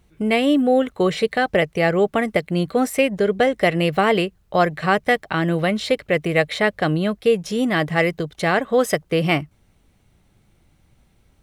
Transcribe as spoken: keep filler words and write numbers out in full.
नई मूल कोशिका प्रत्यारोपण तकनीकों से दुर्बल करने वाले और घातक आनुवंशिक प्रतिरक्षा कमियों के जीन आधारित उपचार हो सकते हैं।